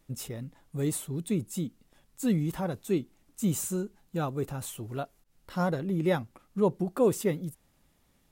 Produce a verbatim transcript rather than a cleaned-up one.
前为赎罪祭，至于他的罪，祭司要为他赎了。他的力量若不够献一